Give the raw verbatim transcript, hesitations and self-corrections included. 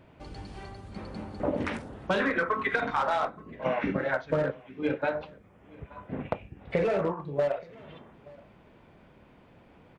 Tapi dapat kita kalah pada aspek itu ya kan. Kita urut dua.